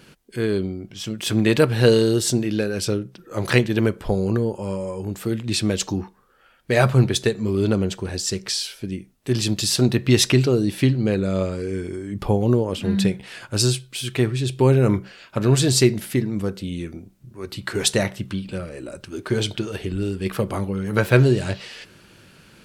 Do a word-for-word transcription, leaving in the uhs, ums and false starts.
øh, som, som netop havde sådan et eller andet, altså omkring det der med porno, og hun følte ligesom, man skulle være på en bestemt måde, når man skulle have sex, fordi det er ligesom det, sådan, det bliver skildret i film eller øh, i porno og sådan mm. ting. Og så, så skal jeg huske, at jeg spurgte hende om, har du nogensinde set en film, hvor de, hvor de kører stærkt i biler, eller du ved, kører som død og helvede væk fra bankrøver, hvad fanden ved jeg?